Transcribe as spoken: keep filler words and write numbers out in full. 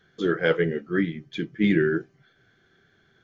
Having agreed to Peter